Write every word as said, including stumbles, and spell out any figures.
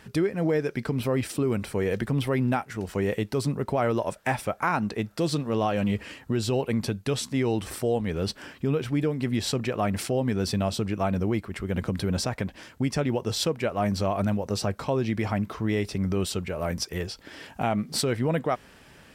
Do it in a way that becomes very fluent for you. It becomes very natural for you. It doesn't require a lot of effort, and it doesn't rely on you resorting to dusty old formulas. You'll notice we don't give you subject line formulas in our subject line of the week, which we're going to come to in a second. We tell you what the subject lines are and then what the psychology behind creating those subject lines is. Um, so if you want to grab